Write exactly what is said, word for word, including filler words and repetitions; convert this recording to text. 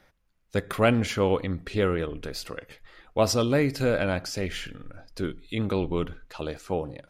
The Crenshaw Imperial District was a later annexation to Inglewood, California.